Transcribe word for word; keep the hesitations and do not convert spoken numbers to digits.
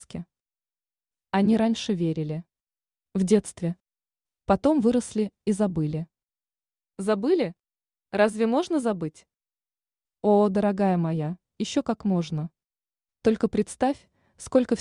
Они раньше верили. В детстве. Потом выросли и забыли. Забыли? Разве можно забыть? О, дорогая моя, еще как можно. Только представь, сколько